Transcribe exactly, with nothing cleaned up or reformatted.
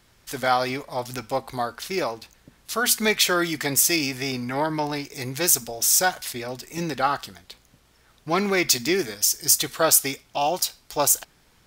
the value of the bookmark field, first make sure you can see the normally invisible set field in the document. One way to do this is to press the Alt plus